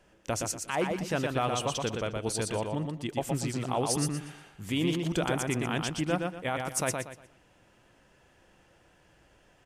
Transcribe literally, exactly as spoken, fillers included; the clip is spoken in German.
Das ist eigentlich eine klare Schwachstelle bei Borussia Dortmund. Die offensiven Außen, wenig gute eins gegen eins Spieler. Er hat gezeigt,